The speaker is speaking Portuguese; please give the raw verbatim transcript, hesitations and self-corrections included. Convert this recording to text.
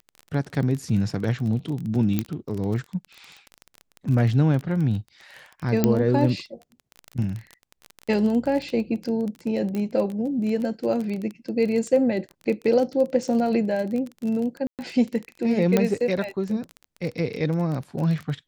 praticar medicina, sabe? Acho muito bonito, lógico, mas não é pra mim. Eu Agora eu nunca lembro. achei, Hum. eu nunca achei que tu tinha dito algum dia na tua vida que tu queria ser médico, porque pela tua personalidade, nunca na vida que tu ia É, querer mas ser era médico. coisa. é- é- Era uma, foi uma resposta